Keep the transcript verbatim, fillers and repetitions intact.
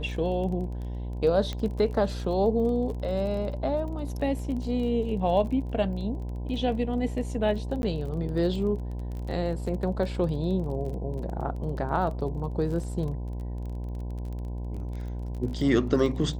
cachorro. Eu acho que ter cachorro é, é uma espécie de hobby para mim e já virou necessidade também. Eu não me vejo é, sem ter um cachorrinho ou um gato, um gato, alguma coisa assim. O que eu também costumo